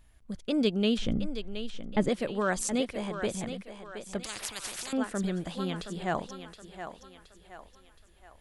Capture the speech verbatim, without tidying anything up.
with indignation, indignation, as if it were a snake that had bit him. The blacksmith flung from him the hand he held.